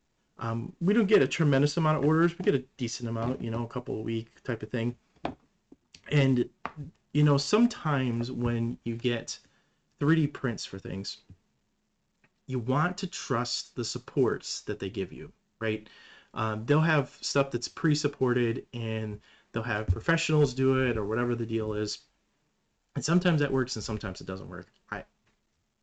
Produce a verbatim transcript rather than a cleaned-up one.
Um, we don't get a tremendous amount of orders. We get a decent amount, you know, a couple a week type of thing. And, you know, sometimes when you get three D prints for things, you want to trust the supports that they give you, right? Um, they'll have stuff that's pre-supported and they'll have professionals do it or whatever the deal is. And sometimes that works and sometimes it doesn't work. I,